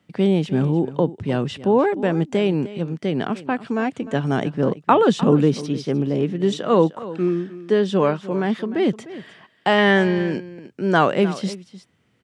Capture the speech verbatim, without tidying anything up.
Ik weet niet eens meer hoe op jouw spoor. Ik ben meteen, ik heb meteen een afspraak gemaakt. Ik dacht, nou, ik wil alles holistisch in mijn leven. Dus ook de zorg voor mijn gebit. En nou, eventjes